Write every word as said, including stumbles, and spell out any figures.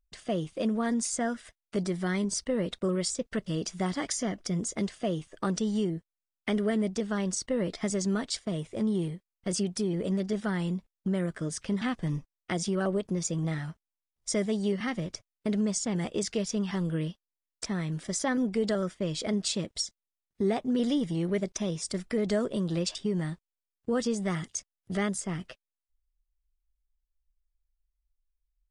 faith in oneself, the Divine Spirit will reciprocate that acceptance and faith onto you. And when the Divine Spirit has as much faith in you as you do in the Divine, miracles can happen, as you are witnessing now. So there you have it, and Miss Emma is getting hungry. Time for some good old fish and chips. Let me leave you with a taste of good old English humor. What is that, Van Sack?